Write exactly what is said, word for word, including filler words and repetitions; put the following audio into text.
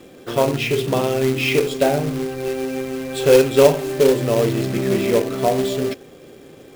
Conscious mind shuts down, turns off those noises because you're concentrating